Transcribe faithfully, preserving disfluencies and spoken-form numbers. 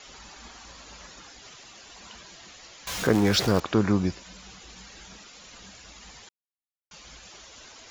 Конечно, а кто любит?